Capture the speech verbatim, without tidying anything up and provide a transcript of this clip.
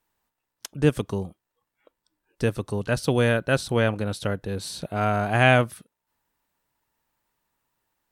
difficult, difficult. That's the way. That's the way I'm gonna start this. Uh, I have